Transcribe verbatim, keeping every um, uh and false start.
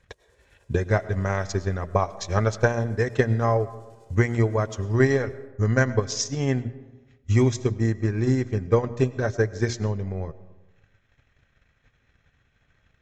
They got the masses in a box. You understand? They can now bring you what's real. Remember, seeing used to be believing. Don't think that exists no anymore.